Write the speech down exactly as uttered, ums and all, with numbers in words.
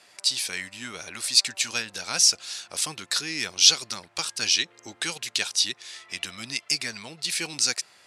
A eu lieu à l'Office culturel d'Arras afin de créer un jardin partagé au cœur du quartier et de mener également différentes activités.